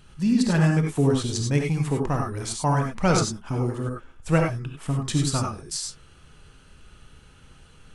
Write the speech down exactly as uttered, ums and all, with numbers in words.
These dynamic forces making for progress are at present, however, threatened from two sides.